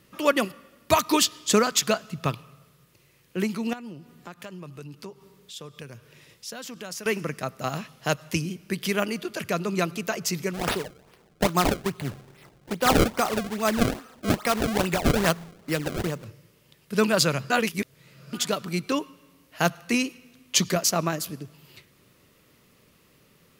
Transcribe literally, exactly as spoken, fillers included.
Tuhan yang bagus, saudara juga di bank. Lingkunganmu akan membentuk saudara. Saya sudah sering berkata, hati, pikiran itu tergantung yang kita izinkan masuk. Termasuk tubuh. Kita buka lingkungannya, makan yang enggak lihat, yang enggak kelihatan. Betul enggak saudara? Kita juga begitu, hati juga sama seperti itu.